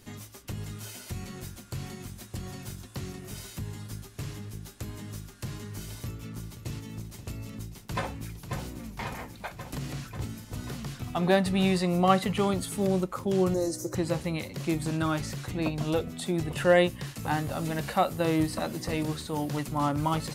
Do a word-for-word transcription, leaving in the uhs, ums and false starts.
I'm going to be using miter joints for the corners because I think it gives a nice clean look to the tray, and I'm going to cut those at the table saw with my miter